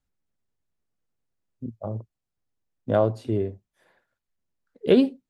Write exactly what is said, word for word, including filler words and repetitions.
了了解。诶，